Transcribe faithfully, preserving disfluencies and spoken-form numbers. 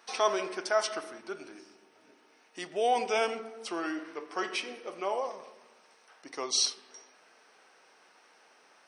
coming catastrophe, didn't he? He warned them through the preaching of Noah, because